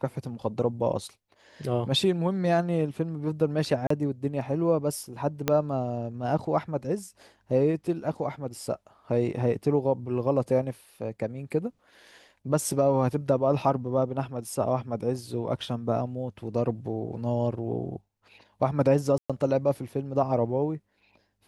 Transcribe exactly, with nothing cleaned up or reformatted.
مكافحة المخدرات بقى اصلا. اه. ماشي، المهم يعني الفيلم بيفضل ماشي عادي والدنيا حلوة، بس لحد بقى ما ما اخو احمد عز هيقتل اخو احمد السقا، هي... هيقتله غ- بالغلط يعني في كمين كده. بس بقى وهتبدأ بقى الحرب بقى بين احمد السقا واحمد عز، واكشن بقى موت وضرب ونار و... واحمد عز اصلا طلع بقى في الفيلم ده عرباوي،